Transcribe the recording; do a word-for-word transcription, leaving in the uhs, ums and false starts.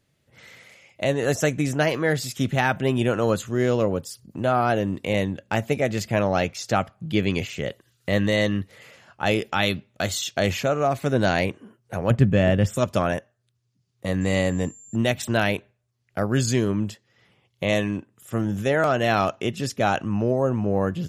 And it's like these nightmares just keep happening. You don't know what's real or what's not. And, and I think I just kind of like stopped giving a shit. And then I, I, I, sh- I shut it off for the night. I went to bed. I slept on it. And then the next night I resumed. And from there on out, it just got more and more just